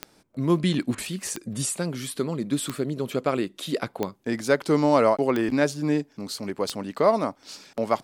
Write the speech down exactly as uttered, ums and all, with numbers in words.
Mobile ou fixe distingue justement les deux sous-familles dont tu as parlé. Qui a quoi ? Exactement. Alors pour les nasinés, donc ce sont les poissons licornes, on va